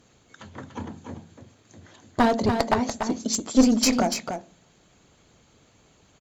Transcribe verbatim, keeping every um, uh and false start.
патрик asti истеричка